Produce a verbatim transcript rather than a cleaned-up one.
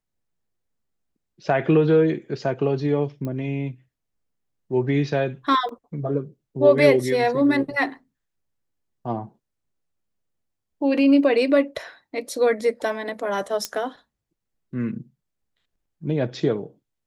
Psychology psychology of money, वो भी शायद, हाँ मतलब वो वो भी भी होगी अच्छी है, वो उसी की। मैंने हाँ। पूरी नहीं पढ़ी बट इट्स गुड जितना मैंने पढ़ा था उसका। हम्म। नहीं, अच्छी है वो।